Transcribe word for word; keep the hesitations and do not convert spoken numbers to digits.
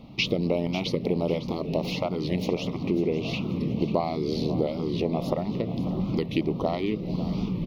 Também nesta primeira etapa a fechar as infraestruturas de base da Zona Franca, daqui do Caio,